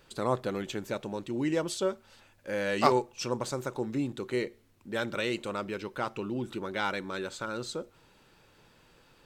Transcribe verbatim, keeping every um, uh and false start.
Stanotte hanno licenziato Monty Williams. Eh, io ah. sono abbastanza convinto che DeAndre Ayton abbia giocato l'ultima gara in maglia Suns.